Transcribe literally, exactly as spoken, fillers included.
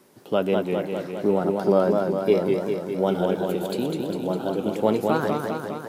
Plug in. We want to plug in one hundred fifteen and one hundred twenty-five.